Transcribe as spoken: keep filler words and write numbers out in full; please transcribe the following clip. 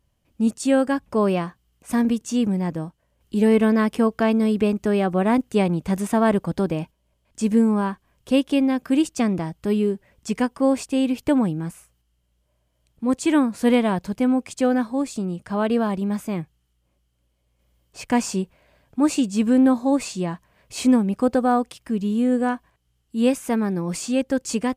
日曜学校や賛美チームなど、いろいろな教会のイベントやボランティアに携わることで、自分は敬虔なクリスチャンだという自覚をしている人もいます。もちろんそれらはとても貴重な奉仕に変わりはありません。しかし、もし自分の奉仕や主の御言葉を聞く理由がイエス様の教えと違っ